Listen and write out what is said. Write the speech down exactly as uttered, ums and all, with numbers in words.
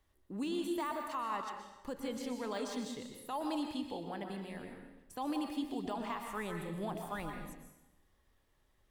We sabotage potential relationships. So many people want to be married. So many people don't have friends and want friends.